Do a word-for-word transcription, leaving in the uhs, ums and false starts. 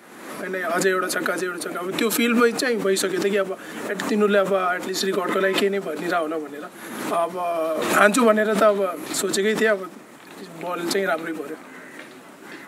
हैन अझै एउटा छक्का अझै एउटा छक्का अब त्यो फिल्डमै चाहिँ भइसक्यो त कि अब एट तिनीहरूले अब एटलिस्ट रेकर्डको लागि केही नै भनिरह होला भनेर अब हान्छु भनेर त अब सोचेकै थिएँ अब बल चाहिँ राम्रै पर्यो